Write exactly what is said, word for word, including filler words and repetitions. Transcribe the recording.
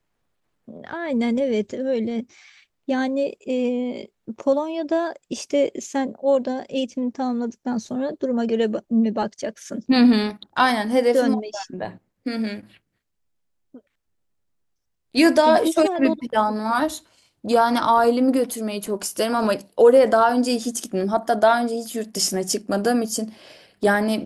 Aynen, evet, öyle. Yani e, Polonya'da işte sen orada eğitimini tamamladıktan sonra duruma göre ba- mi bakacaksın? Hı hı. Aynen hedefim o Dönme işi. yönde. Hı hı. Ya E, da şöyle güzel bir olur. plan var. Yani ailemi götürmeyi çok isterim ama oraya daha önce hiç gitmedim. Hatta daha önce hiç yurt dışına çıkmadığım için yani